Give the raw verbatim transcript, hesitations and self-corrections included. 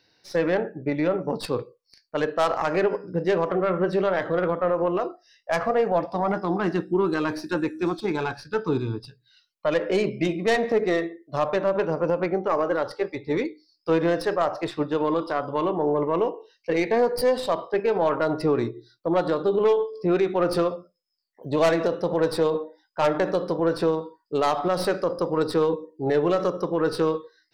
Seven billion বছর। তাহলে তার আগের যে ঘটনাটা ঘটেছিল আর এখনের ঘটনা বললাম, এখন এই বর্তমানে তোমরা এই যে পুরো গ্যালাক্সিটা দেখতে পাচ্ছ, এই গ্যালাক্সিটা তৈরি হয়েছে। তাহলে এই বিগ ব্যাং থেকে ধাপে ধাপে ধাপে ধাপে কিন্তু আমাদের আজকের পৃথিবী তৈরি হয়েছে, বা আজকে সূর্য বলো, চাঁদ বলো, মঙ্গল বলো। এটাই হচ্ছে সব থেকে মডার্ন থিওরি। তোমরা যতগুলো থিওরি পড়েছো, জোয়ারি তত্ত্ব পড়েছো, কান্টের তত্ত্ব পড়েছো, লাপ্লাসের তত্ত্ব পড়েছো, নেবুলা তত্ত্ব পড়েছো,